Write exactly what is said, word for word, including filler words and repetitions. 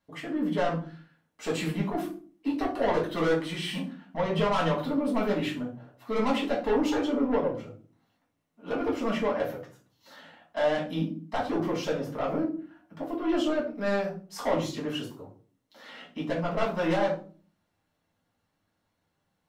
U siebie widziałem przeciwników i to pole, które gdzieś, moje działania, o którym rozmawialiśmy, w którym mam się tak poruszać, żeby było dobrze. Żeby to przynosiło efekt. I takie uproszczenie sprawy powoduje, że schodzi z ciebie wszystko. I tak naprawdę ja